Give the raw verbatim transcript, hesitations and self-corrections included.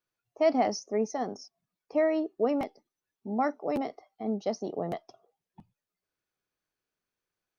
Ted has three sons: Terry Ouimet, Mark Ouimet, and Jesse Ouimet.